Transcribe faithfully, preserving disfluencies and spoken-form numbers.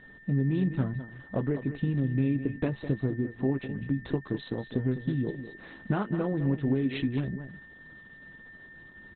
In the meantime, Abricotina made the best of her good fortune, betook herself to her heels, not knowing which way she went.